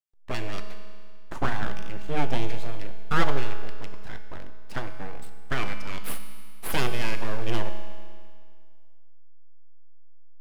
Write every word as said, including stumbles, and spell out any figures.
can make clouds and huge danger zones automatically pick up teleporters, Holotypes, San Diego, New York.